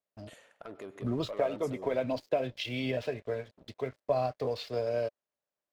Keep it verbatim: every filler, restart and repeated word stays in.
Anche perché blues carico di quella Valance nostalgia, sai, di quel, di quel pathos, eh,